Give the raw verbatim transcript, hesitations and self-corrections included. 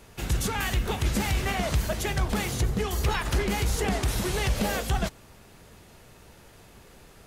Try to contain it. A generation fueled by creation. We live lives on a